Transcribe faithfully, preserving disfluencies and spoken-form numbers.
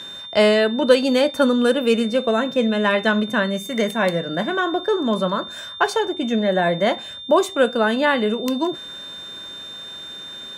Ee, bu da yine tanımları verilecek olan kelimelerden bir tanesi detaylarında. Hemen bakalım o zaman. Aşağıdaki cümlelerde boş bırakılan yerleri uygun